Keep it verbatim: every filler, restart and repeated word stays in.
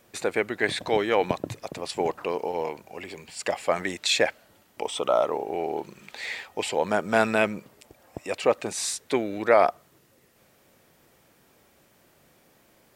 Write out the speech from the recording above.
Istället för jag brukar skoja om att, att det var svårt att, att, att liksom skaffa en vit käpp och sådär och, och, och så. Men, men jag tror att den stora